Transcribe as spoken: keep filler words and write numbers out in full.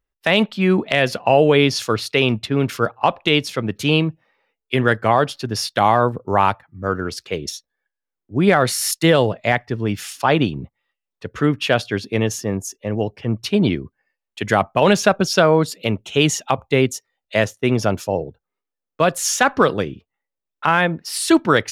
Thank you, as always, for staying tuned for updates from the team in regards to the Starved Rock murders case. We are still actively fighting to prove Chester's innocence and will continue to drop bonus episodes and case updates as things unfold. But separately, I'm super excited